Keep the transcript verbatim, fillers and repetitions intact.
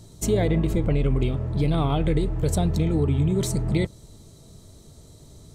ஈஸியாக ஐடென்டிஃபை பண்ணிட முடியும். ஏன்னா ஆல்ரெடி பிரசாந்த் நீல் ஒரு யூனிவர்ஸை கிரியேட்